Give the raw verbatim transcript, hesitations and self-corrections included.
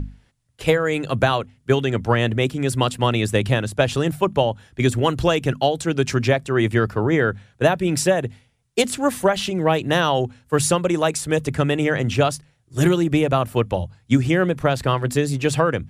caring about building a brand, making as much money as they can, especially in football, because one play can alter the trajectory of your career. But that being said, it's refreshing right now for somebody like Smith to come in here and just literally be about football. You hear him at press conferences. You just heard him.